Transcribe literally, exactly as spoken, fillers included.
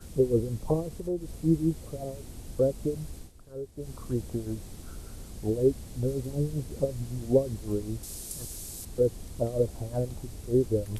It was impossible to see these proud, freckled, pattering creatures, lake nurslings of luxury, stretched out a hand to save them.